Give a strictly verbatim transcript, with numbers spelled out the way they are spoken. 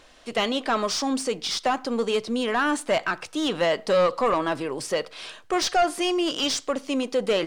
Titanic ka më shumë se shtatëmbëdhjetë mijë raste aktive të koronavirusit. Për shkallëzimi i shpërthimit të del